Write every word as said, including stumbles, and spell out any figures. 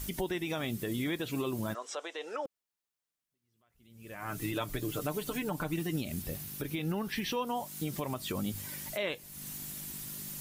ipoteticamente vivete sulla Luna e non sapete nulla degli sbarchi di migranti, di Lampedusa, da questo film non capirete niente, perché non ci sono informazioni. È